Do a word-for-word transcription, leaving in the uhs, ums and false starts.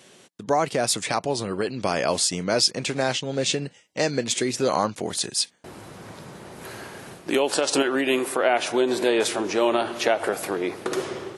The broadcasts of chapels are written by L C M S International Mission and Ministry to the Armed Forces. The Old Testament reading for Ash Wednesday is from Jonah chapter three.